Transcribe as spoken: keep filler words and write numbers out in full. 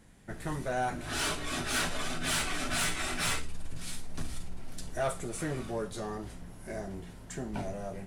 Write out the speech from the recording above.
I come back after the fingerboard's on and trim that out.